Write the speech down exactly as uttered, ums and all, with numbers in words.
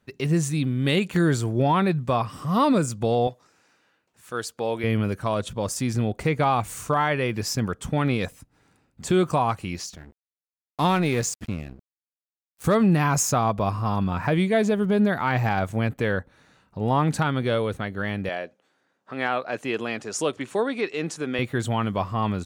It is the Makers Wanted Bahamas Bowl. First bowl game of the college football season will kick off Friday, December twentieth, two o'clock Eastern, on E S P N. From Nassau, Bahama. Have you guys ever been there? I have. Went there a long time ago with my granddad. Hung out at the Atlantis. Look, before we get into the Makers Wanted Bahamas